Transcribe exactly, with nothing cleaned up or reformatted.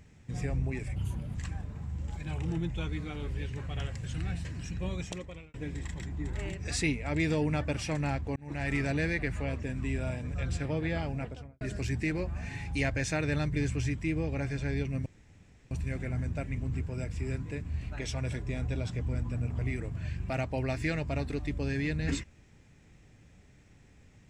Muy eficaz. ¿En algún momento ha habido riesgo para las personas? Supongo que solo para las del dispositivo. Sí, ha habido una persona con una herida leve que fue atendida en, en Segovia, una persona del dispositivo, y a pesar del amplio dispositivo, gracias a Dios no hemos tenido que lamentar ningún tipo de accidente, que son efectivamente las que pueden tener peligro. Para población o para otro tipo de bienes,